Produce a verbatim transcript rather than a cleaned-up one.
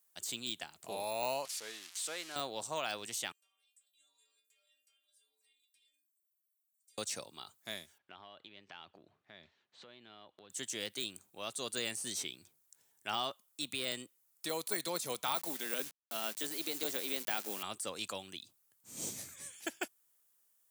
啊轻易打破。哦，所以所以呢，我后来我就想，桌球嘛，嘿，然后一边打鼓，嘿，所以呢，我就决定我要做这件事情，然后一边丢最多球打鼓的人，呃，就是一边丢球一边打鼓，然后走一公里。